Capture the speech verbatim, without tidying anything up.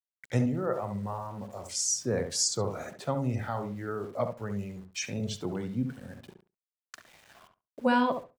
And you're a mom of six, so tell me how your upbringing changed the way you parented. Well,